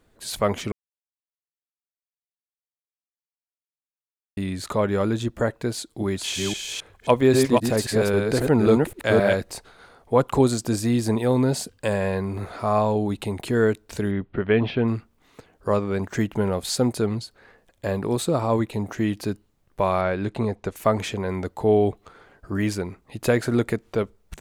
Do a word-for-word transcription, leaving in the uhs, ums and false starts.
dysfunctional his cardiology practice, which obviously takes a different look at what causes disease and illness and how we can cure it through prevention rather than treatment of symptoms, and also how we can treat it by looking at the function and the core reason. He takes a look at the